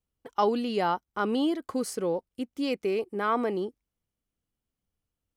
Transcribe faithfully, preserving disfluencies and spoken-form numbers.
औलिया, अमीर् खुस्रो इत्येते नामनी